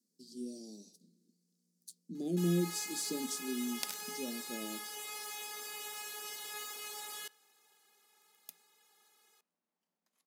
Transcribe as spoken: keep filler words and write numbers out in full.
Yeah. My notes essentially drop off.